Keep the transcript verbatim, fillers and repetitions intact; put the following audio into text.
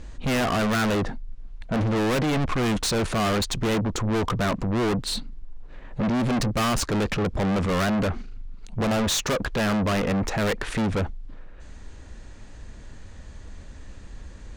Here I rallied, and had already improved so far as to be able to walk about the wards, and even to bask a little upon the veranda, when I was struck down by enteric fever.